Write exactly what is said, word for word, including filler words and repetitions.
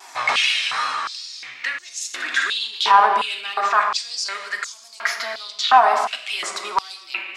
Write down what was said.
The rift between Caribbean manufacturers over the common external tariff appears to be widening.